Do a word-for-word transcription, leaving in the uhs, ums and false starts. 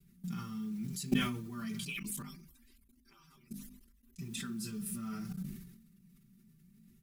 um, to know where I came from um, in terms of uh,